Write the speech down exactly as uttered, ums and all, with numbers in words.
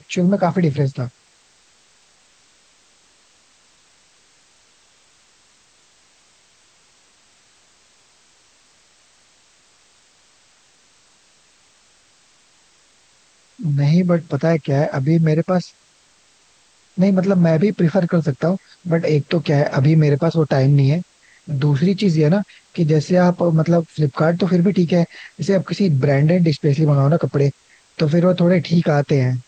Actual में काफी difference था. नहीं बट पता है क्या है अभी मेरे पास. नहीं मतलब मैं भी प्रिफर कर सकता हूँ. बट एक तो क्या है अभी मेरे पास वो टाइम नहीं है. दूसरी चीज ये है ना कि जैसे आप मतलब फ्लिपकार्ट तो फिर भी ठीक है. जैसे आप किसी ब्रांडेड स्पेशली मंगाओ ना कपड़े, तो फिर वो थोड़े ठीक आते हैं.